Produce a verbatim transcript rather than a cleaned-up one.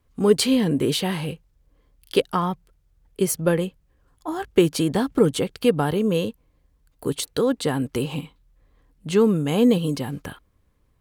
مجھے اندیشہ ہے کہ آپ اس بڑے اور پیچیدہ پروجیکٹ کے بارے میں کچھ تو جانتے ہیں جو میں نہیں جانتا۔